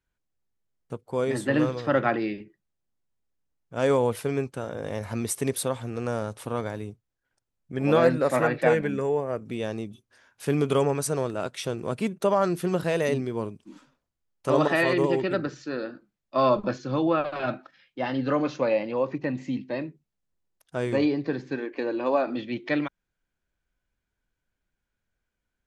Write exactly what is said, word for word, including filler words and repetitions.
طب يعني كويس ده والله. لازم ما... تتفرج عليه. ايوه، هو الفيلم انت يعني حمستني بصراحة ان انا اتفرج عليه. من هو نوع لازم تتفرج عليه الافلام طيب فعلا. اللي هو بي يعني فيلم دراما مثلا ولا اكشن، واكيد طبعا فيلم خيال علمي برضه هو طالما خيال علمي فضاء كده كده، وكده. بس اه بس هو يعني دراما شويه، يعني هو في تمثيل، فاهم؟ ايوه. زي انترستيلر كده، اللي هو مش بيتكلم